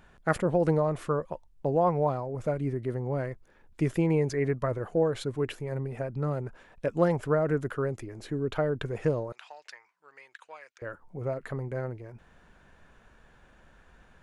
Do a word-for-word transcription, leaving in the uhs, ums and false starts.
After holding on for a long while without either giving way, the Athenians, aided by their horse, of which the enemy had none, at length routed the Corinthians, who retired to the hill and, halting, remained quiet there, without coming down again.